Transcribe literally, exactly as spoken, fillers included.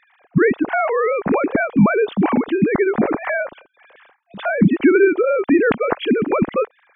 Raise the power of one half minus one, which is negative one half, times two to the meter function of one plus